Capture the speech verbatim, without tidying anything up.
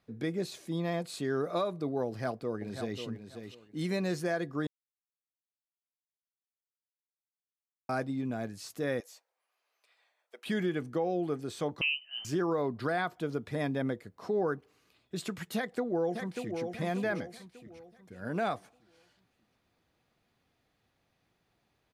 the biggest financier of the World Health Organization, Health Organization. even as that agreement by the United States. The putative goal of the so-called zero draft of the pandemic accord is to protect the world protect from future world pandemics. From future. Fair enough.